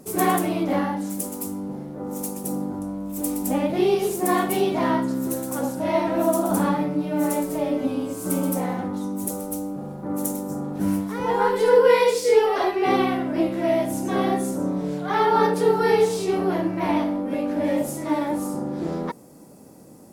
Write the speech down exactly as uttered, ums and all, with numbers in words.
Navidad, feliz Navidad, prospero año y felicidad. I want to wish you a Merry Christmas. I want to wish you a Merry